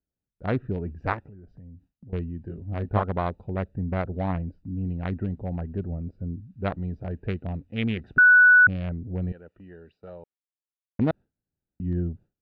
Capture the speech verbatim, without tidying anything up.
I feel exactly the same way you do. I talk about collecting bad wines, meaning I drink all my good ones, and that means I take on any experience and when it appears. So you